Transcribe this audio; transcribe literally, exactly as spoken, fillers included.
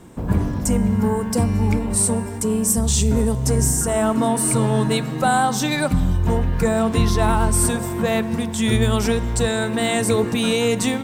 Tes mots d'amour sont tes injures, tes serments sont des parjures. Mon cœur déjà se fait plus dur, je te mets au pied du